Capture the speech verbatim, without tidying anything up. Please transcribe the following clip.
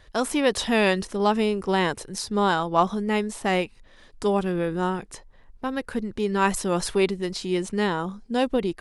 Elsie returned the loving glance and smile, while her namesake daughter remarked, "Mamma couldn't be nicer or sweeter than she is now. Nobody